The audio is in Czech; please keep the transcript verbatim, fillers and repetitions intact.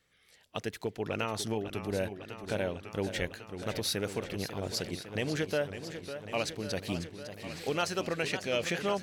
A teďko podle nás dvou to bude Karel Rouček. Na to si ve Fortuně ale sadit nemůžete, alespoň zatím. Od nás je to pro dnešek všechno.